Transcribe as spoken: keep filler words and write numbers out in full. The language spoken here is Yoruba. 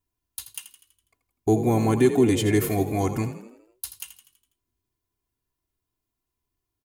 Ogún ọmọdé kò lè ṣeré fún ogún ọdún.